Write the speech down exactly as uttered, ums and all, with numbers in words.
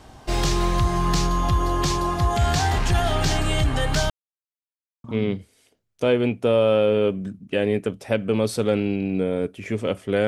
مم. طيب انت، يعني انت بتحب مثلا تشوف افلام